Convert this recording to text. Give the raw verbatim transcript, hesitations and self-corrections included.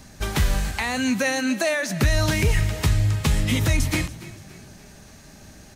And then there's Billy. He thinks people